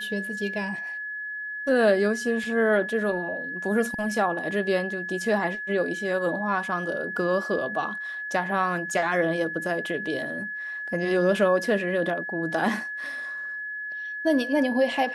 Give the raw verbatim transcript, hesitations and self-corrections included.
学自己干。对，尤其是这种不是从小来这边，就的确还是有一些文化上的隔阂吧，加上家人也不在这边，感觉有的时候确实是有点儿孤单。那你那你会害